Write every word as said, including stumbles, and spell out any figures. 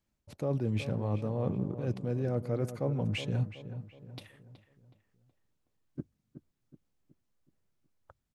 Aptal demiş ama adama etmediği hakaret kalmamış ya.